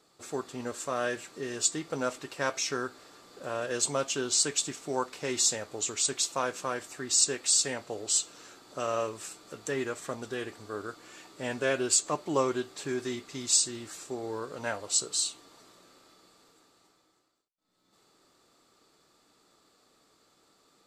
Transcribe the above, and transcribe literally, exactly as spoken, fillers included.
fourteen oh five is deep enough to capture uh, as much as sixty-four K samples, or six five five three six samples of data from the data converter, and that is uploaded to the P C for analysis.